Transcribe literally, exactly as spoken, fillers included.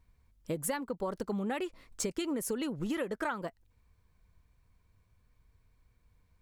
எக்ஸாம்க்கு போறதுக்கு முன்னாடி செக்கிங்னு சொல்லி உயிர் எடுக்குறாங்க.